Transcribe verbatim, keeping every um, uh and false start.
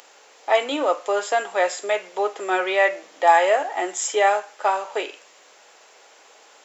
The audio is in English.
I knew a person who has met both Maria Dyer and Sia Kah Hui.